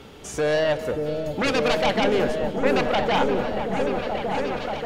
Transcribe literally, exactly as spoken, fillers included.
Certo. Manda pra cá, Carlinhos. Manda pra cá.